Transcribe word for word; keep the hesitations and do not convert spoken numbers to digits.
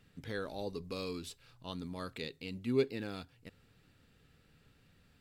compare all the bows on the market and do it in a